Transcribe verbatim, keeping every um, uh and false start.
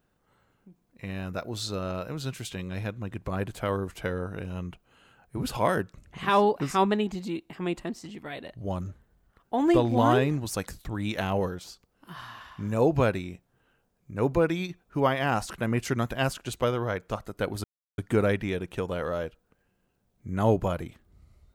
And that was uh, it was interesting. I had my goodbye to Tower of Terror, and it was hard. How it was, how many did you? How many times did you ride it? One. Only the one? line was like three hours. Nobody, nobody who I asked, and I made sure not to ask just by the ride, thought that that was a good idea to kill that ride. Nobody.